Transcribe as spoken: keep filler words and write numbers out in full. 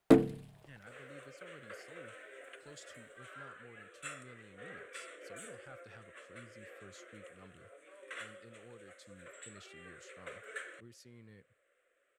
And I believe it's already saved close to, if not more than two million minutes. So you don't have to have a crazy first week number in, in order to finish the year strong. We're seeing it